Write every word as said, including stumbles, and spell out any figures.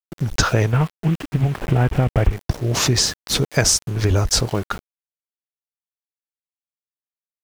Trainer und Übungsleiter bei den Profis zur ersten Villa zurück.